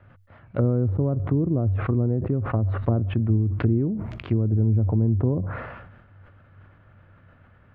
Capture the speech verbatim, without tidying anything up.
Uh, eu sou o Arthur, lá de Furlaneta, e eu faço parte do trio, que o Adriano já comentou.